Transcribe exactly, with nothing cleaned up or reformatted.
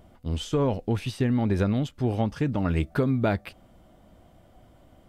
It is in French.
on sort officiellement des annonces pour rentrer dans les comebacks.